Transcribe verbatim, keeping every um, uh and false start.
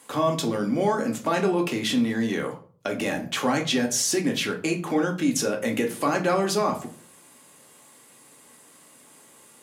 com to learn more and find a location near you. Again, try Jet's signature eight-corner pizza and get five dollars off.